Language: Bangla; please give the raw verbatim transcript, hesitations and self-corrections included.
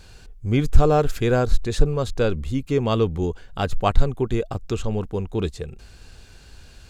মিরথালার ফেরার স্টেশনমাস্টার ভি কে মালব্য আজ পাঠানকোটে আত্মসমর্পণ করেছেন